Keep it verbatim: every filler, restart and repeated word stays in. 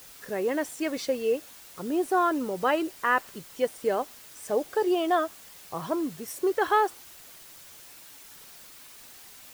क्रयणस्य विषये Amazon mobile app इत्यस्य सौकर्येण अहं विस्मितः अस्मि।